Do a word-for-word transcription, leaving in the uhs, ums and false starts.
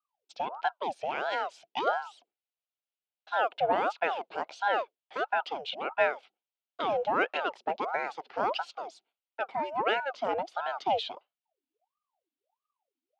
Stop the serious is characterized by hypoxia, hypertension, or both, and or unexpected loss of consciousness occurring around the time of cementation.